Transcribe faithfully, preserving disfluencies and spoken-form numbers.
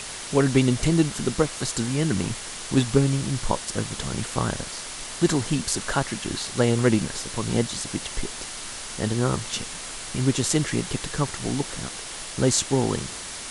What had been intended for the breakfast of the enemy was burning in pots over tiny fires. Little heaps of cartridges lay in readiness upon the edges of each pit, and an armchair, in which a sentry had kept a comfortable lookout, lay sprawling,